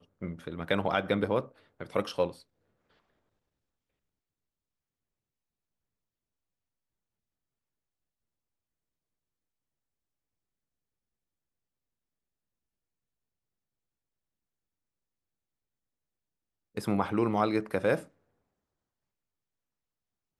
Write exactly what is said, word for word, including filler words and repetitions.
في المكان وهو قاعد جنبي اهوت، ما بيتحركش خالص. اسمه محلول معالجة كفاف.